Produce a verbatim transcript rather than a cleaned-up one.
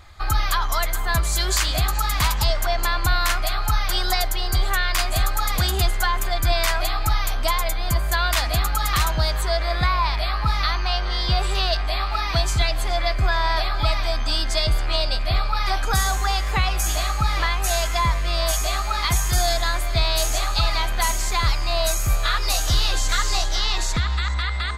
I ordered some sushi. I ate with my mom. We let Benny Hannes. We hit spots of them. Got it in the sauna. I went to the lab. I made me a hit. Went straight to the club. Let the D J spin it. The club went crazy. My head got big. I stood on stage and I started shouting this. I'm the ish. I'm the ish.